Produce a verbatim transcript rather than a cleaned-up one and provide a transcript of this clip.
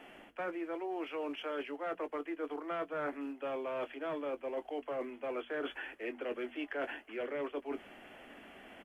Estadi de Luz, on s'ha jugat el partit de tornada de la final de la Copa de les Cercs entre el Benfica i el Reus Deportiu.